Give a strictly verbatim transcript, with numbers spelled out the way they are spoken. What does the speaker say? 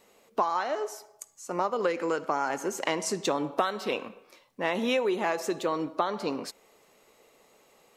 Buyers, some other legal advisors, and Sir John Bunting. Now here we have Sir John Bunting's